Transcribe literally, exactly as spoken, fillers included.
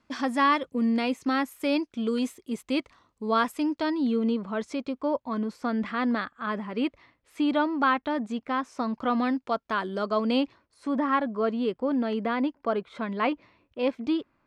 दुई हजार उन्नाइसमा सेन्ट लुइसस्थित वासिङ्टन युनिभर्सिटीको अनुसन्धानमा आधारित सिरमबाट जिका सङ्क्रमण पत्ता लगाउने सुधार गरिएको नैदानिक परीक्षणलाई एफडी